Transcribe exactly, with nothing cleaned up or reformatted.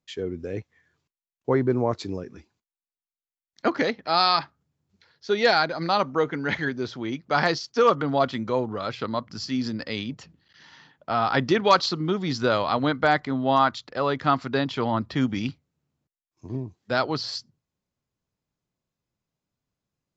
show today. What you been watching lately? Okay. Uh, so yeah, I'm not a broken record this week, but I still have been watching Gold Rush. I'm up to season eight. Uh, I did watch some movies though. I went back and watched L A Confidential on Tubi. Mm. That was